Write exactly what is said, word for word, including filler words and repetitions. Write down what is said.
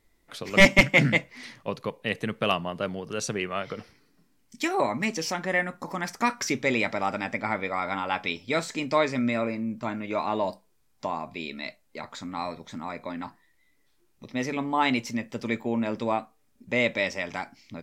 Ootko ehtinyt pelaamaan tai muuta tässä viime aikoina? Joo, me itse asiassa on kerennyt kokonaista kaksi peliä pelata näiden kahden viikon aikana läpi. Joskin toisemmin olin tainnut jo aloittaa viime jakson nauhoituksen aikoina. Mutta me silloin mainitsin, että tuli kuunneltua B B C:ltä